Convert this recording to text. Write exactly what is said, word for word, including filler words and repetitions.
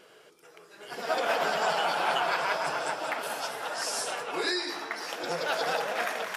Please.